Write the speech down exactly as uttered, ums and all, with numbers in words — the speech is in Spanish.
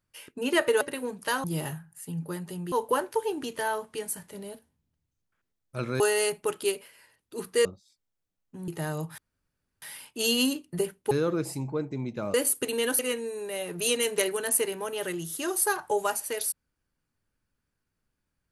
Mira, pero he preguntado ya, cincuenta invitados. ¿Cuántos invitados piensas tener? Alrededor. Pues porque usted invitado. Y después, Alrededor de cincuenta invitados. primero vienen, eh, vienen de alguna ceremonia religiosa o va a ser